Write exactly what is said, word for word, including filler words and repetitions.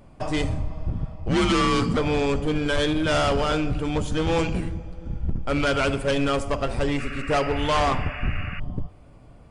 ولا تموتن إلا وأنتم مسلمون. أما بعد، فإن أصدق الحديث كتاب الله